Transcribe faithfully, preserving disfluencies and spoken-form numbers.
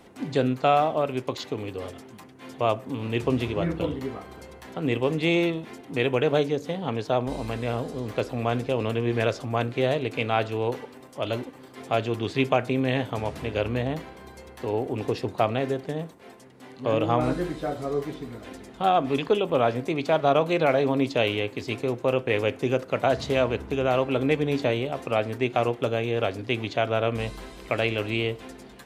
जनता और विपक्ष के उम्मीदवार, तो आप निरुपम जी की बात कर रहे हैं। हाँ, निरुपम जी मेरे बड़े भाई जैसे हैं, हमेशा मैंने उनका सम्मान किया, उन्होंने भी मेरा सम्मान किया है। लेकिन आज वो अलग, आज वो दूसरी पार्टी में है, हम अपने घर में हैं, तो उनको शुभकामनाएं देते हैं। और हम विचारधाराओं की हाँ बिल्कुल, राजनीतिक विचारधाराओं की लड़ाई होनी चाहिए। किसी के ऊपर व्यक्तिगत कटाक्ष या व्यक्तिगत आरोप लगने भी नहीं चाहिए। आप राजनीतिक आरोप लगाइए, राजनीतिक विचारधारा में लड़ाई लड़िए,